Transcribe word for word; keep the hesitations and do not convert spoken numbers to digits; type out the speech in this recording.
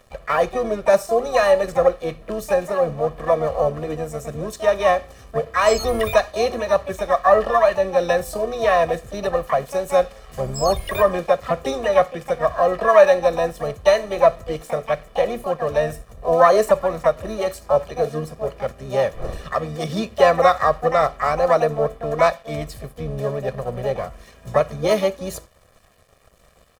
I Q मिलता है Soni I am x double eight to sensor और मोटोरोला में ओमनी विजन सेंसर यूज किया गया है। वही आई क्यू मिलता है एट मेगापिक्सल का ultra wide angle lens Soni I am x three five five sensor. वही मोटोरोला मिलता है थर्टीन मेगापिक्सल का अल्ट्रा वाइड एंगल लेंस, वही टेन मेगापिक्सल का telephoto lens O I S support के साथ three x optical zoom support करती है। अब यही कैमरा आपको ना आने वाले मोटोरोला एज फिफ्टीन नियो में देखने को मिलेगा, बट यह है कि